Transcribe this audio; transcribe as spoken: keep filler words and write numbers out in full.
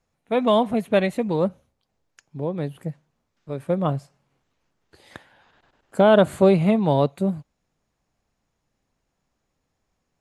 Foi bom, foi uma experiência boa. Boa mesmo, porque foi, foi massa. Cara, foi remoto.